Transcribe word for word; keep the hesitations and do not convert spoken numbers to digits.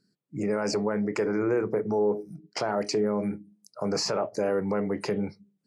you know, as and when we get a little bit more clarity on, on the setup there and when we can